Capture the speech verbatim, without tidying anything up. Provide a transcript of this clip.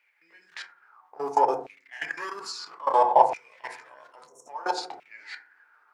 over the angles uh, of, of, of the forest.